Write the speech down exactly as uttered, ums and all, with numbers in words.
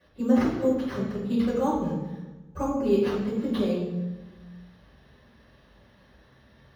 You must have thought something he'd forgotten. Probably it's a different name.